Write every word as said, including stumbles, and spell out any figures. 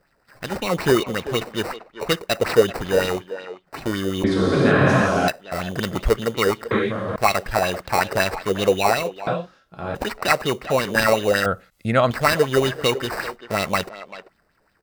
I just wanted to, you know, post this quick episode today to that I'm going to be taking a break from Productize podcast for a little while. Uh, just got to a point now where, you know, I'm trying to really focus uh, my